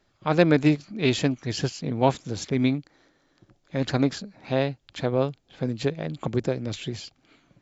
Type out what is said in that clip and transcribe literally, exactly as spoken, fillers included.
Other mediation cases involved the slimming electronics hair travel furniture and computer industries